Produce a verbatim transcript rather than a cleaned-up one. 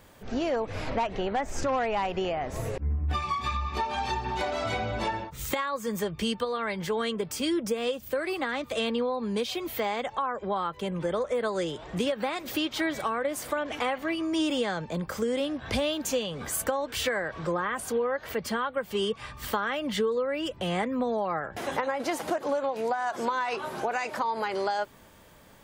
You that gave us story ideas. Thousands of people are enjoying the two-day thirty-ninth annual Mission Fed Art Walk in Little Italy. The event features artists from every medium, including painting, sculpture, glasswork, photography, fine jewelry, and more. And I just put little love, my, what I call my love